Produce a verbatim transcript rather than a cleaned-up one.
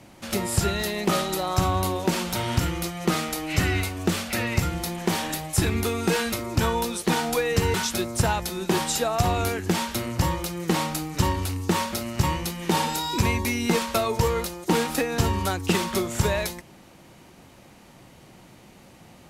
Can sing along. Hey, hey. Timbaland knows the way to the top of the chart. Maybe if I work with him, I can perfect